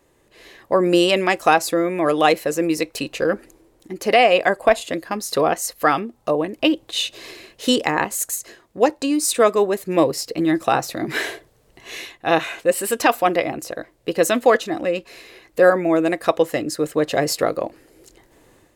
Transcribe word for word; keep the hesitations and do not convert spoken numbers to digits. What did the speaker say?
or me in my classroom, or life as a music teacher. And today our question comes to us from Owen H. He asks, what do you struggle with most in your classroom? uh, this is a tough one to answer because unfortunately there are more than a couple things with which I struggle.